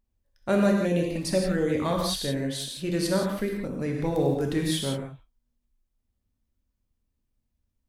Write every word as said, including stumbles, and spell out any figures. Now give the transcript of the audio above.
Unlike many contemporary off-spinners, he does not frequently bowl the deuce row.